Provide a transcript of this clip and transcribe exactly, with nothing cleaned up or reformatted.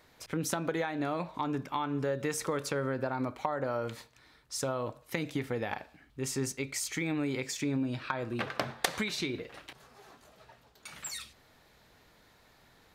from somebody I know on the on the Discord server that I'm a part of. So thank you for that. This is extremely, extremely highly appreciated.